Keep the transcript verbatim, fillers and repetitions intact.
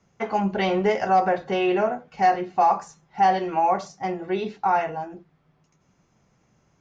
Comprende Robert Taylor, Kerry Fox, Helen Morse e Reef Ireland.